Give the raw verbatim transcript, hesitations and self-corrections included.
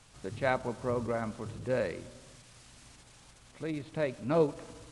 the chapel program for today. Please take note